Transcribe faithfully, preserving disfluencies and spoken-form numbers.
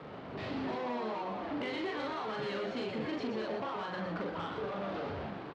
哦，感觉是很好玩的游戏，可是其实我爸玩的很可怕。